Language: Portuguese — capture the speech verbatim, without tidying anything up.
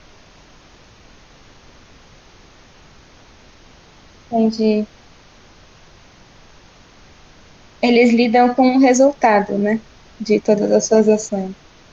Entendi. Eles lidam com o resultado, né? De todas as suas ações.